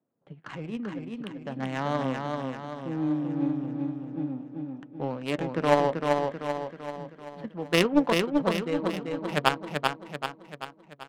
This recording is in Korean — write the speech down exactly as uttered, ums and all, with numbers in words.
되게 갈리는 갈리는 있잖아요. 음, 뭐 예를 들어 들어 들어 뭐 매운 거 매운 거 매운 거 해봐 해봐 해봐 해봐 해봐